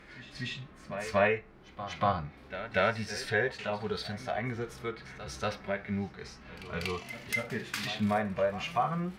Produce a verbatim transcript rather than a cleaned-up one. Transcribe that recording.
zwischen zwei, zwei Sparren. Da, da dieses Feld, da wo das Fenster eingesetzt wird, dass das breit genug ist. Also ich habe jetzt zwischen meinen beiden Sparren